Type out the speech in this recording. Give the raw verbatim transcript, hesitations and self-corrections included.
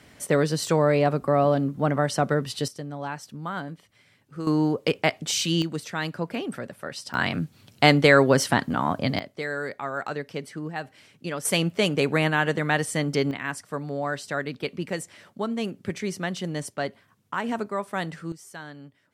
There was a story of a girl in one of our suburbs just in the last month who she was trying cocaine for the first time, and there was fentanyl in it. There are other kids who have, you know, same thing. They ran out of their medicine, didn't ask for more, started get because one thing, Patrice mentioned this, but I have a girlfriend whose son